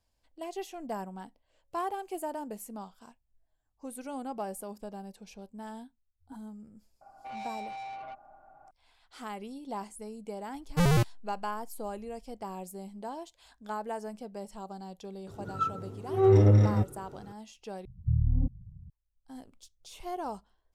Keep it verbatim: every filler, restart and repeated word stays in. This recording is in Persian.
لجشون در اومد. بعدم که زدم به سیم آخر. حضور اونا باعث افتادن تو شد نه؟ ام... بله. هری لحظه‌ای درنگ کرد و بعد سوالی را که در ذهن داشت قبل از آنکه بتواند جلوی خودش را بگیرد بر زبانش جاری. چرا؟